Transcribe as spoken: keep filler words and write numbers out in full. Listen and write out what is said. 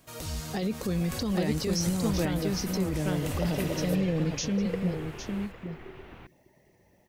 ariko imitungo yanjye yose imitungo yanjye yose ite birabarwa hagati ya miliyoni icumi